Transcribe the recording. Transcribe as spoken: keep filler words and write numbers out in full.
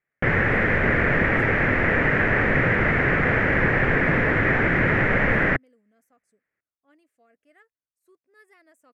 हुन सक्छु अनि फर्केर सुत्न जान सक्छु।